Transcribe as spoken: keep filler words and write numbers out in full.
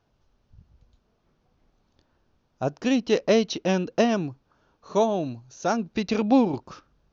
открытие эйч энд эм home санкт петербург